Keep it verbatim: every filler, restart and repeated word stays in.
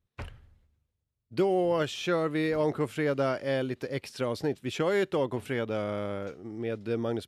Då kör vi A M K Fredag eh, lite extra avsnitt. Vi kör ju ett A M K Fredag med Magnus